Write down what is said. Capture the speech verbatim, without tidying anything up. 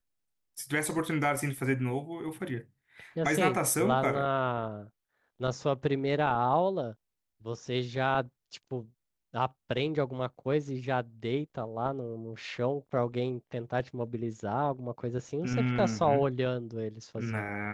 Se tivesse a oportunidade assim, de fazer de novo, eu faria. E Mas assim, natação, lá cara, na, na sua primeira aula, você já, tipo, aprende alguma coisa e já deita lá no, no chão para alguém tentar te mobilizar, alguma coisa assim, ou você fica só uhum. olhando eles Não, fazendo?